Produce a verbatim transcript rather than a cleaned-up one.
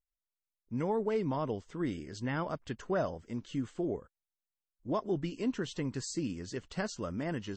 Norway Model three is now up to twelve in Q four. What will be interesting to see is if Tesla manages